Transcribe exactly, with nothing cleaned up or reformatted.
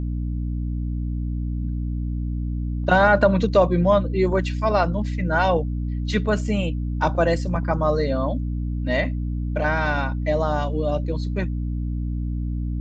Tá, tá muito top, mano. E eu vou te falar, no final, tipo assim, aparece uma camaleão, né? Pra ela, ela ter um super